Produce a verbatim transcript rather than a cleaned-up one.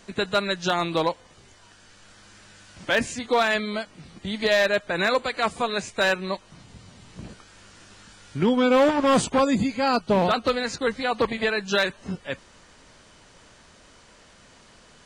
danneggiandolo. Persico M, Piviere, Penelope K all'esterno. Numero uno squalificato. Intanto viene squalificato Piviere Jet e